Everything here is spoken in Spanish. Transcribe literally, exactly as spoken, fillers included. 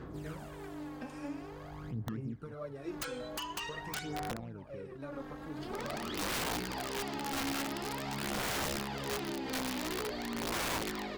No. Pero bañadito, porque si no, eh, la ropa que uso.